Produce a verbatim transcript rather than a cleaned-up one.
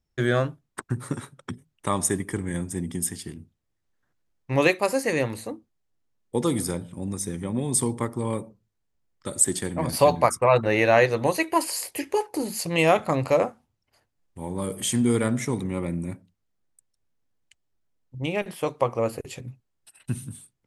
Seviyorum. Tamam, seni kırmayalım. Seninkini seçelim. Mozaik pasta seviyor musun? O da güzel. Onu da seviyorum ama soğuk baklava da seçerim Ama yani soğuk kendimiz. baklava da yeri ayrı. Mozaik pastası Türk pastası mı ya kanka? Vallahi şimdi öğrenmiş oldum ya ben de. Niye geldi soğuk baklava seçelim?